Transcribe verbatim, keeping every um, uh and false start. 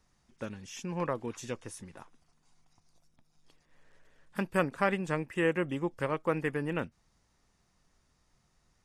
있다는 신호라고 지적했습니다. 한편 카린 장피에르 미국 백악관 대변인은